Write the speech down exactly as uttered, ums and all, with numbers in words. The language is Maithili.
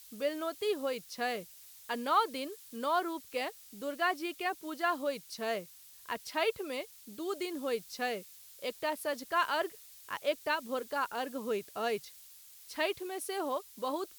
बेलनौती होइत छै आ नौ दिन नौ रूपकेँ दुर्गाजीकेँ पूजा होइत छै आ छठिमे दू दिन होइत छै, एकटा सँझका अर्घ्य आ एकटा भोरका अर्घ्य होइत अछि, छठिमे सेहो बहुत